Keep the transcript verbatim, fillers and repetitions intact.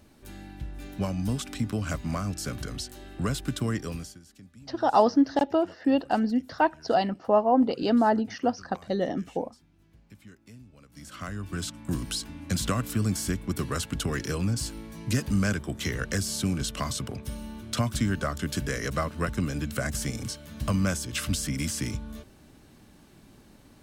While most people have mild symptoms, respiratory illnesses can be... Die untere Außentreppe führt am Südtrakt zu einem Vorraum der ehemaligen Schlosskapelle empor. If you're in one of these higher risk groups and start feeling sick with a respiratory illness, get medical care as soon as possible. Talk to your doctor today about recommended vaccines. A message from C D C.